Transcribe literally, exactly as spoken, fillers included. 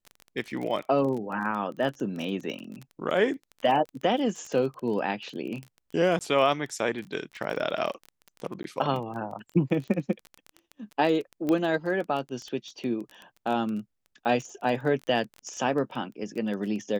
if you want. Oh, wow. That's amazing. Right? That That is so cool, actually. Yeah, so I'm excited to try that out. That'll be fun. Oh, wow. I When I heard about the Switch two, um, I, I heard that Cyberpunk is going to release their